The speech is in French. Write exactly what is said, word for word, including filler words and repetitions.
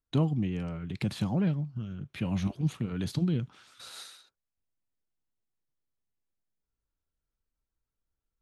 dors, mais euh, les quatre fers en l'air, hein. Euh, puis un je ronfle, euh, laisse tomber, hein.